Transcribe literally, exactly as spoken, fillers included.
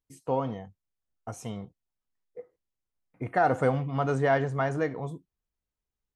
Estônia, assim. E, cara, foi um- uma das viagens mais legais.